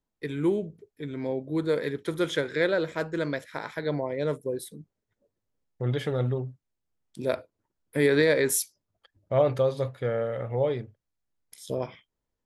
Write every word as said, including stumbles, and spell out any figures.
اللوب اللي موجودة اللي بتفضل شغالة لحد لما يتحقق حاجة معينة في بايثون. كونديشنال لوب. لا، هي ليها اسم. اه انت قصدك وايل. صح.